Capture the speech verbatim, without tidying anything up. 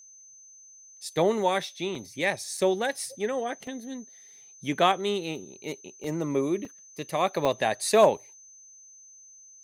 Stonewashed jeans. Yes. So let's, you know what, Kinsman? You got me in, in, in the mood to talk about that. So